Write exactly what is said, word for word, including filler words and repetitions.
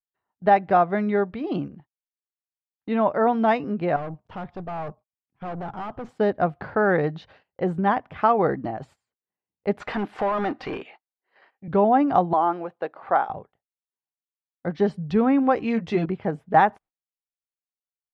that govern your being. You know, Earl Nightingale talked about how the opposite of courage is not cowardice, it's conformity, going along with the crowd, or just doing what you do because that's